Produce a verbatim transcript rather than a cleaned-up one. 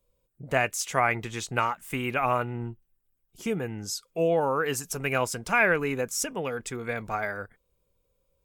that's trying to just not feed on humans? Or is it something else entirely that's similar to a vampire?